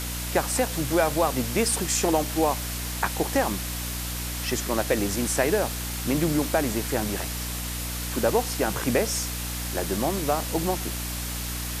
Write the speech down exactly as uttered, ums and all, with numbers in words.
Car certes, vous pouvez avoir des destructions d'emplois à court terme, chez ce que l'on appelle les insiders, mais n'oublions pas les effets indirects. Tout d'abord, s'il y a un prix baisse, la demande va augmenter.